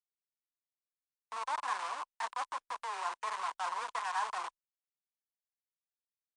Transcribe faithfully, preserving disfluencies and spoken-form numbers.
Moderna, aquest estudi el terme pel l'ús general de